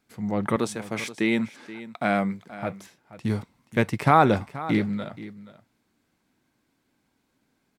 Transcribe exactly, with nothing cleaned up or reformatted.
vom Wort Gottes her verstehen, ähm, hat die vertikale Ebene.